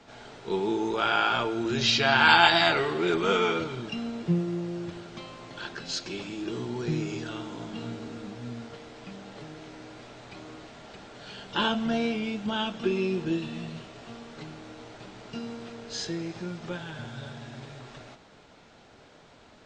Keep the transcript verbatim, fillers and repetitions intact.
Oh, I wish I had a river I could skate away on. I made my baby say goodbye.